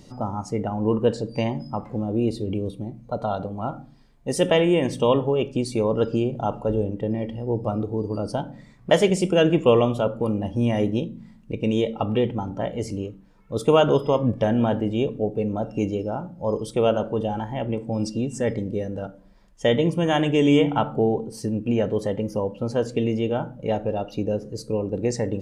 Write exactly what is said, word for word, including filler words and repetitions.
कहाँ से डाउनलोड कर सकते हैं आपको मैं अभी इस वीडियोस में बता दूंगा। इससे पहले ये इंस्टॉल हो एक चीज़ और रखिए, आपका जो इंटरनेट है वो बंद हो थोड़ा सा। वैसे किसी प्रकार की प्रॉब्लम्स आपको नहीं आएगी, लेकिन ये अपडेट मांगता है इसलिए। उसके बाद दोस्तों आप डन मार दीजिए, ओपन मत कीजिएगा। और उसके बाद आपको जाना है अपने फ़ोन्स की सेटिंग के अंदर। सेटिंग्स में जाने के लिए आपको सिंपली या तो सेटिंग्स का ऑप्शन सर्च कर लीजिएगा, या फिर आप सीधा स्क्रॉल करके सेटिंग्स